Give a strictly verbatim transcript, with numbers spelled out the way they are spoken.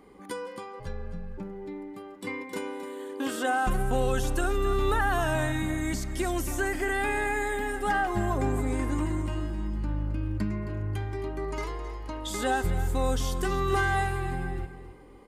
Já foste mais que um segredo ao ouvido, já foste mais